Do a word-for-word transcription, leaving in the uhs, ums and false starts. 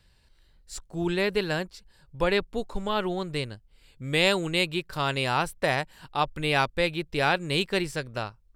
स्कूलै दे लंच बड़े भुक्ख-मारू होंदे न; में उ'नें गी खाने आस्तै अपने आपै गी त्यार नेईं करी सकदा।